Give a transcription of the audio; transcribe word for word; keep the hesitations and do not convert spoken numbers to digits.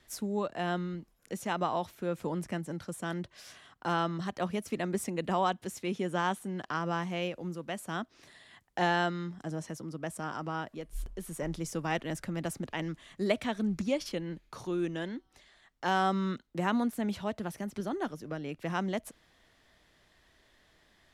zu. Ähm, ist ja aber auch für, für uns ganz interessant. Ähm, hat auch jetzt wieder ein bisschen gedauert, bis wir hier saßen, aber hey, umso besser. Ähm, also was heißt umso besser, aber jetzt ist es endlich soweit und jetzt können wir das mit einem leckeren Bierchen krönen. Ähm, wir haben uns nämlich heute was ganz Besonderes überlegt. Wir haben letzt